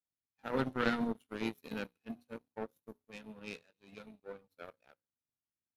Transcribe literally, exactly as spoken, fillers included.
Howard Brown was raised in a Pentecostal family as a young boy in South Africa.